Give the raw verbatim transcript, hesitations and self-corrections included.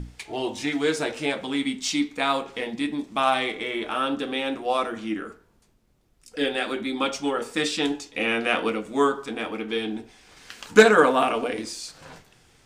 Well, gee whiz, I can't believe he cheaped out and didn't buy a on-demand water heater. And that would be much more efficient, and that would have worked, and that would have been better a lot of ways.